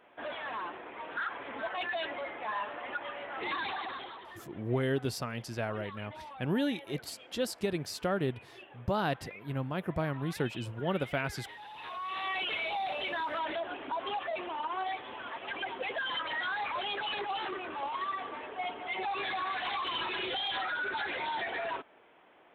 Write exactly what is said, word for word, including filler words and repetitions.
Where the science is at right now. And really, it's just getting started, but, you know, microbiome research is one of the fastest.